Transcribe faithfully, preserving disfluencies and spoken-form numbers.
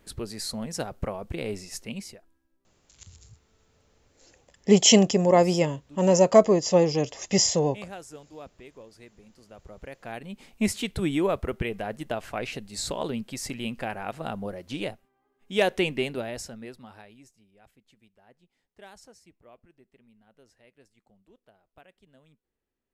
Exposições à própria existência. Личинки муравья. Она закапывает свою жертву в песок. Em razão do apego aos rebentos da própria carne, instituiu a propriedade da faixa de solo em que se lhe encarava a moradia. E atendendo a essa mesma raiz de afetividade, traça a si próprio determinadas regras de conduta para que não